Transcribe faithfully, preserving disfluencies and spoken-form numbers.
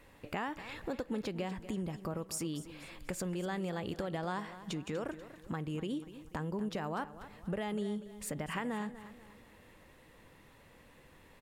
untuk mencegah tindak korupsi. Kesembilan nilai itu adalah jujur, mandiri, tanggung jawab, berani, sederhana,